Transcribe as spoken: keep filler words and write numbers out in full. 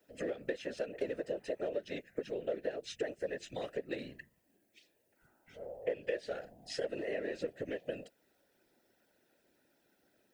through ambitious and innovative technology which will no doubt strengthen its market lead. Endesa, seven areas of commitment.